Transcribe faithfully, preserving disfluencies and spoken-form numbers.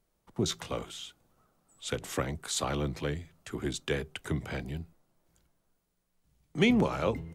"It was close," said Frank silently to his dead companion. Meanwhile,